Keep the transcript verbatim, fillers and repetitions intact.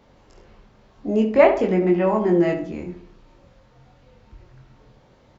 не пять или миллион энергии